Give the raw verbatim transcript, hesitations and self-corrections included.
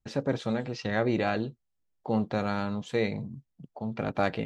esa persona que se haga viral contra, no sé, contraataque.